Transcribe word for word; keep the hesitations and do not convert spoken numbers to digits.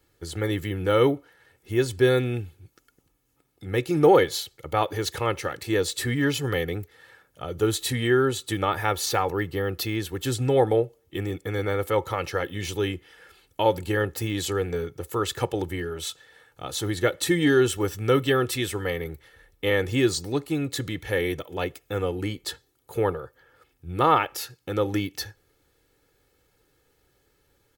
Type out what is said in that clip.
As many of you know, he has been making noise about his contract. He has two years remaining. Uh, those two years do not have salary guarantees, which is normal in, the, in an N F L contract. Usually all the guarantees are in the, the first couple of years. Uh, so he's got two years with no guarantees remaining, and he is looking to be paid like an elite corner, not an elite